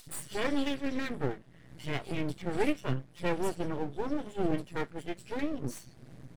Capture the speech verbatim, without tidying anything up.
suddenly remembered that in Tarifa there was an old woman who interpreted dreams.